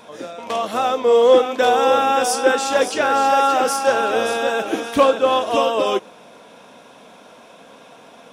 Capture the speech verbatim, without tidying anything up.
با همون دست شکسته تو دعا